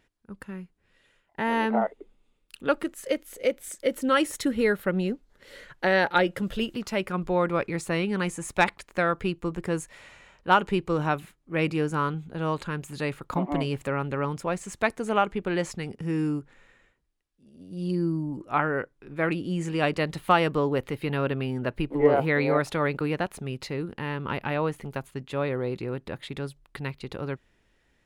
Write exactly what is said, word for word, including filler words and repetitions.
Okay. Um, look, it's it's it's it's nice to hear from you. Uh, I completely take on board what you're saying, and I suspect there are people, because a lot of people have radios on at all times of the day for company mm-hmm. if they're on their own. So I suspect there's a lot of people listening who you are very easily identifiable with, if you know what I mean, that people yeah, will hear yeah. your story and go, yeah, that's me too. Um, I, I always think that's the joy of radio. It actually does connect you to other